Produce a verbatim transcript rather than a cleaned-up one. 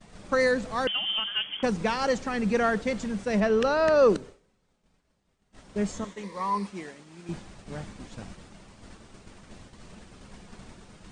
prayers are because God is trying to get our attention and say, hello, there's something wrong here and you need to correct yourself.